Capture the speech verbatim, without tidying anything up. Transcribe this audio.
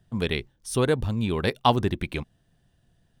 വരെ സ്വരഭംഗിയോടെ അവതരിപ്പിക്കും.